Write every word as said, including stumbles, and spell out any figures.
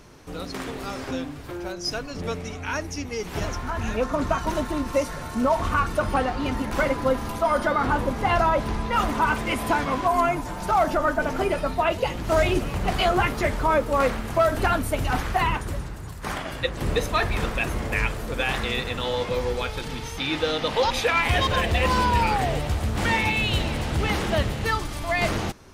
Does pull out the Transcendence, but the anti-mid gets... And here comes back on the Doomfist. Not half to play that E M P critically. Stardrummer has the Deadeye. No half this time around. Stardrummer gonna clean up the fight. Get three. Get the electric cowboy for dancing effect. It, this might be the best map for that in, in all of Overwatch as we see the, the hook shot and the head shot. Bane with the silk thread.